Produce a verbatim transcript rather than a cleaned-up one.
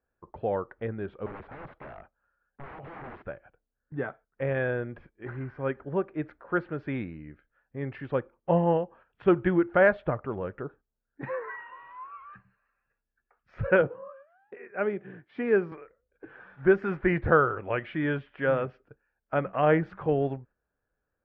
for Clark and this Otis House guy. How hard is that? Yeah. And he's like, look, it's Christmas Eve. And she's like, uh-huh, so do it fast, Doctor Lecter. So, I mean, she is, this is the turn. Like, she is just an ice-cold